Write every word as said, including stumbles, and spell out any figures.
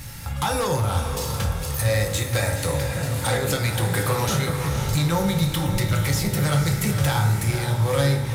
Allora, eh, Gilberto, aiutami tu che conosci i nomi di tutti, perché siete veramente tanti, vorrei